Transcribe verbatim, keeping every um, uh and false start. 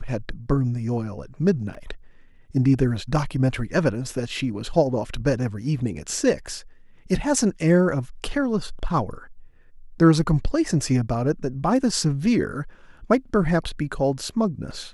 had to burn the oil at midnight. Indeed, there is documentary evidence that she was hauled off to bed every evening at six. It has an air of careless power. There is a complacency about it that by the severe might perhaps be called smugness.